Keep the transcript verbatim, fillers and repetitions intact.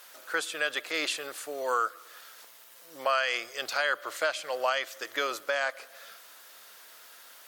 Christian education for my entire professional life that goes back